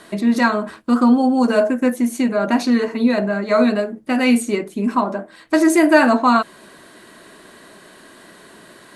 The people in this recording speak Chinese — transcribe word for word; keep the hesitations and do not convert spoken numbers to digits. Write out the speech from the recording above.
就是这样和和睦睦的、客客气气的，但是很远的、遥远的待在一起也挺好的。但是现在的话，